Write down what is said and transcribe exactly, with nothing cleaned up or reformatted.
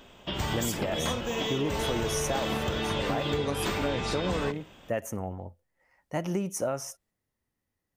Let me guess. You look for yourself first, right? Don't worry, that's normal. That leads us